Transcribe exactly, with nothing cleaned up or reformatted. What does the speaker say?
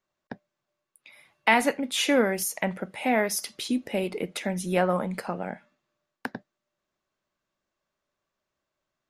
As it matures and prepares to pupate it turns yellow in color.